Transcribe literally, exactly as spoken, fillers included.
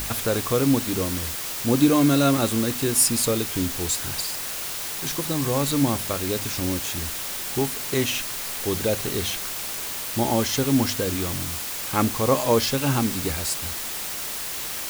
دفتر کار مدیر عامل. مدیر عاملم از اونایی که سی سال تو این پست هست. بهش گفتم راز موفقیت شما چیه؟ گفت عشق، قدرت عشق. ما عاشق مشتریامون، همکارا عاشق همدیگه هستن.